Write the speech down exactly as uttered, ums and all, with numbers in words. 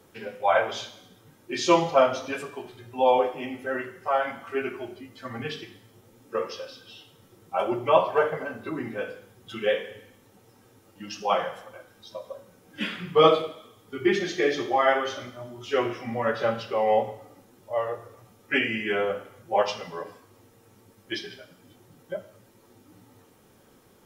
That wireless is sometimes difficult to deploy in very time-critical deterministic processes. I would not recommend doing that today. Use wire for that, stuff like that. But the business case of wireless, and I will show you some more examples go on, are a pretty uh, large number of business elements.